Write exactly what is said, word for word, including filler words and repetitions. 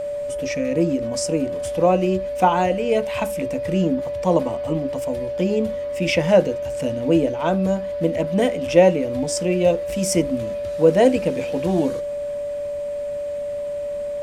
المستشاري المصري الأسترالي فعالية حفل تكريم الطلبة المتفوقين في شهادة الثانوية العامة من أبناء الجالية المصرية في سيدني، وذلك بحضور